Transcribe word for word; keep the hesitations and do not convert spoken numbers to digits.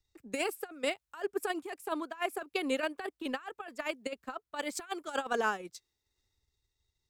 देश सबमे अल्पसंख्यक समुदाय सबके निरंतर किनार पर जाइत देखब परेशान करऽ वाला अछि।